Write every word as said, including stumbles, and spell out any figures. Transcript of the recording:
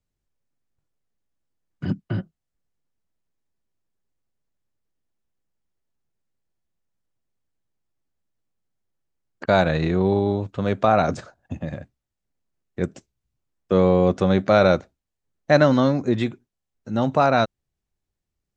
Cara, eu tô meio parado. Eu tô, tô meio parado. É, não, não, eu digo, não parado.